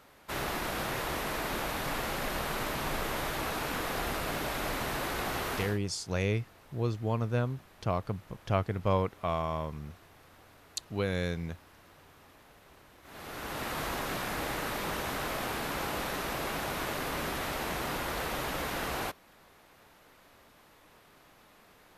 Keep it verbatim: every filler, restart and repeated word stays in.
Darius Slay was one of them. Talk talking about um, when